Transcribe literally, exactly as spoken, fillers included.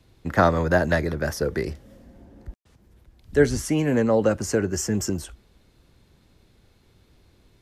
in common with that negative S O B. There's a scene in an old episode of The Simpsons